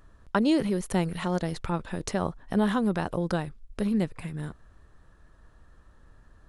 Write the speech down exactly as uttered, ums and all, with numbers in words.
I knew that he was staying at Halliday's private hotel, and I hung about all day, but he never came out.